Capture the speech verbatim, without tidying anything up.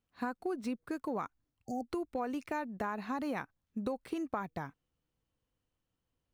ᱦᱟᱠᱩ ᱡᱤᱵᱠᱟᱹ ᱠᱚᱣᱟᱜ ᱟᱹᱛᱩ ᱯᱚᱞᱤᱠᱟᱴ ᱫᱟᱨᱦᱟ ᱨᱮᱭᱟᱜ ᱫᱚᱠᱷᱤᱱ ᱯᱟᱦᱴᱟ।